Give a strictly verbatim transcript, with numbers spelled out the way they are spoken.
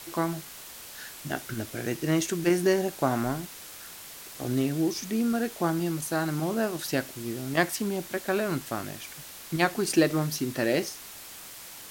реклама. Да, направете нещо без да е реклама. То не е лошо да има реклами, ама сега не мога да е във всяко видео. Някакси ми е прекалено това нещо. Някой следвам с интерес,